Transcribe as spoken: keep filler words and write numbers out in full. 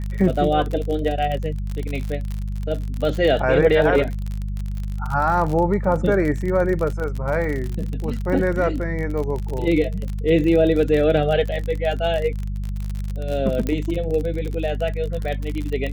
बताओ आजकल कौन जा रहा है ऐसे पिकनिक पे? सब बसें जाती है अरे बढ़िया यार, बढ़िया। हाँ वो भी खासकर एसी वाली बसेस भाई, उस पे ले जाते हैं ये लोगों को। ठीक है, एसी वाली बसें। और हमारे टाइम पे क्या था, एक डीसीएम वो भी बिल्कुल ऐसा कि उसमें बैठने की भी जगह